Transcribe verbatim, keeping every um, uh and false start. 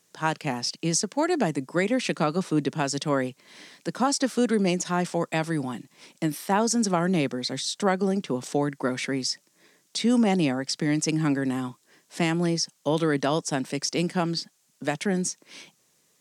podcast is supported by the Greater Chicago Food Depository. The cost of food remains high for everyone, and thousands of our neighbors are struggling to afford groceries. Too many are experiencing hunger now. Families, older adults on fixed incomes, veterans,